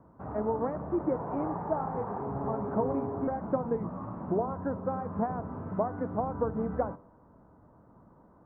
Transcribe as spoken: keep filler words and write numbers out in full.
And Werenski gets inside on Cody Stretch on the blocker side pass. Marcus Hogberg, you've got